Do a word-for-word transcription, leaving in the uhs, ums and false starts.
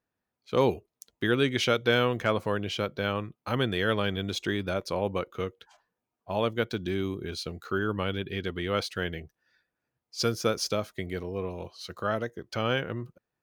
So, beer league is shut down. California shut down. I'm in the airline industry. That's all but cooked. All I've got to do is some career-minded A W S training. Since that stuff can get a little Socratic at time,